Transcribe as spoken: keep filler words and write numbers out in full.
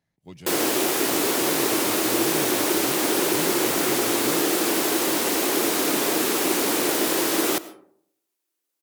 Hoca.